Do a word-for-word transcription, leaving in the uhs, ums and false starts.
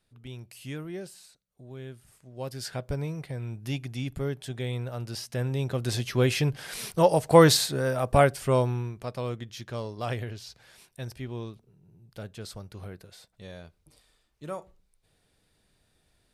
Being curious with what is happening and dig deeper to gain understanding of the situation. Oh, of course, uh, apart from pathological liars and people that just want to hurt us. Yeah. You know,